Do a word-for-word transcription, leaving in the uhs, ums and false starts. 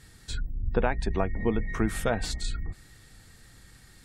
that acted like bulletproof vests.